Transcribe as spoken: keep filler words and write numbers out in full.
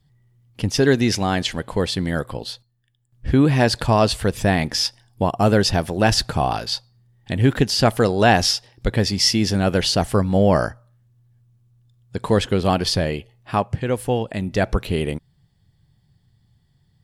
Consider these lines from A Course in Miracles. Who has cause for thanks while others have less cause? And who could suffer less because he sees another suffer more? The Course goes on to say, how pitiful and deprecating